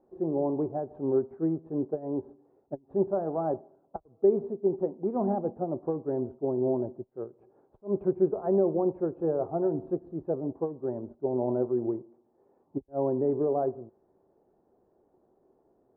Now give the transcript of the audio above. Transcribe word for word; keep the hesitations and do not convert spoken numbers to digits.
on, we had some retreats and things. And since I arrived, our basic intent, we don't have a ton of programs going on at the church. Some churches, I know one church that had one hundred sixty-seven programs going on every week, you know, and they realized